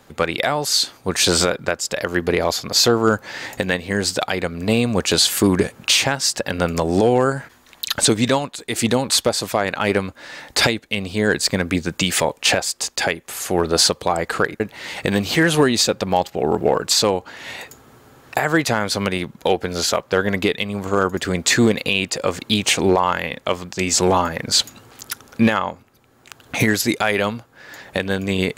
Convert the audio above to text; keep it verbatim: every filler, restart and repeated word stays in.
everybody else, which is a, that's to everybody else on the server. And then here's the item name, which is food chest, and then the lore. So if you don't if you don't specify an item type in here, it's going to be the default chest type for the supply crate. And then here's where you set the multiple rewards. So every time somebody opens this up, they're going to get anywhere between two and eight of each line of these lines. Now, here's the item, and then the